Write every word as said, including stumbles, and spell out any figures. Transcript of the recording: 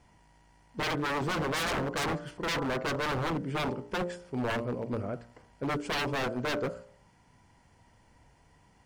Dat ik wilde zeggen, wij hebben elkaar niet gesproken, maar ik heb wel een hele bijzondere tekst vanmorgen op mijn hart. En dat is Psalm vijfendertig.